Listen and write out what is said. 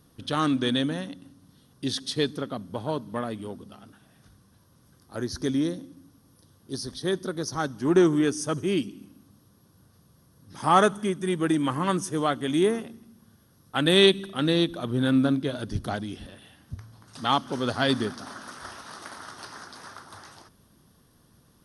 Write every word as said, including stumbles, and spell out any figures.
पहचान देने में इस क्षेत्र का बहुत बड़ा योगदान है और इसके लिए इस क्षेत्र के साथ जुड़े हुए सभी भारत की इतनी बड़ी महान सेवा के लिए अनेक अनेक अभिनंदन के अधिकारी हैं। मैं आपको बधाई देता हूं।